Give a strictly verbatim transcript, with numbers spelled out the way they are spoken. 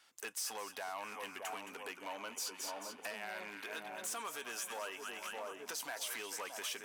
it slowed down in between the big moments, and, and some of it is like, this match feels like this should